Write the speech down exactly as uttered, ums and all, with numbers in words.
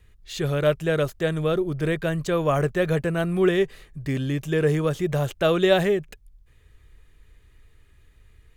शहरातल्या रस्त्यांवर उद्रेकांच्या वाढत्या घटनांमुळे दिल्लीतले रहिवासी धास्तावले आहेत.